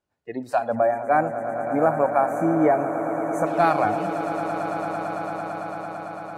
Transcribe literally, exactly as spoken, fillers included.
Jadi bisa Anda bayangkan, inilah lokasi yang sekarang